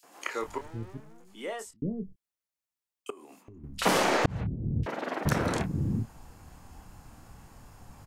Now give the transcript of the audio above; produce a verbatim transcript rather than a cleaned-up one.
Kaboom. Yes. Boom.